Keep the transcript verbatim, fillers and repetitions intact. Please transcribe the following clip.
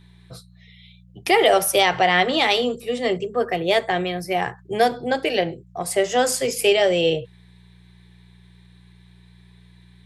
Y claro, o sea, para mí ahí influye en el tiempo de calidad también, o sea, no, no te lo, o sea, yo soy cero de